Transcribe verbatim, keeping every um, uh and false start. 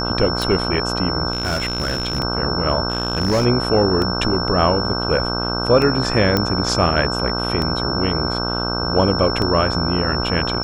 He tugged swiftly at Stephen's ash branch in farewell, and running forward to a brow of the cliff, fluttered his hands at his sides like fins or wings of one about to rise in the air enchanted.